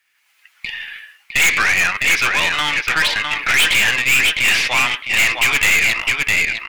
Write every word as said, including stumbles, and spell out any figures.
Abraham is a well-known person in Christianity, Islam, and Judaism.